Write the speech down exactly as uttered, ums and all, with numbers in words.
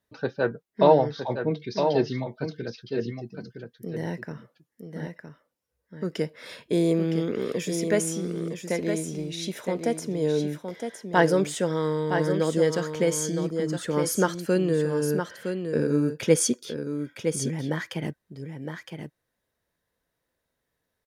très faible. Or, on Mmh. se rend compte que c'est Or, on se quasiment rend presque compte que la c'est quasiment totalité de presque la notre totalité de D'accord, notre ouais. d'accord. Ouais. OK et OK mmh, je sais et pas si mmh, je tu as sais pas les les si chiffres tu as en les tête, mais les hem, chiffres en tête, mais par exemple hem, sur par un exemple sur ordinateur un classique ou ordinateur sur un classique smartphone, ou sur un heu smartphone, heu, heu, classique, heu, de la classique, marque à la de la marque à la